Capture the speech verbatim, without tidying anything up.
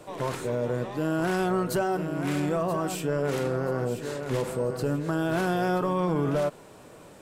آخر دل تنیاشه یا فاطمه رو